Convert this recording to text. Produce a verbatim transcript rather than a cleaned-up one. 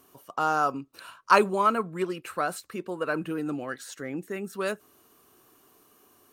Um, I wanna really trust people that I'm doing the more extreme things with.